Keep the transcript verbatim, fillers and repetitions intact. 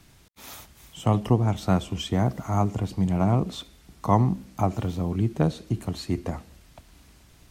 Sol trobar-se associat a altres minerals com: altres zeolites i calcita.